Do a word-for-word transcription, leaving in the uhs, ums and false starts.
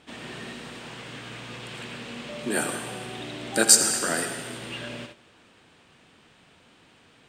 No, that's not right.